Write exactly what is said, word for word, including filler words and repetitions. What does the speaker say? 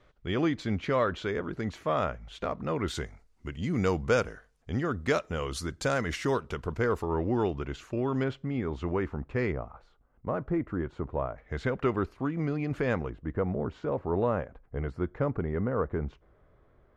The elites in charge say everything's fine, stop noticing. But you know better. And your gut knows that time is short to prepare for a world that is four missed meals away from chaos. My Patriot Supply has helped over three million families become more self-reliant and is the company Americans